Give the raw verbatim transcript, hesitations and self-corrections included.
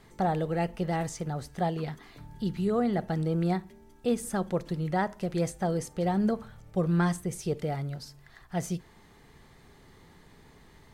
para lograr quedarse en Australia y vio en la pandemia esa oportunidad que había estado esperando por más de siete años. Así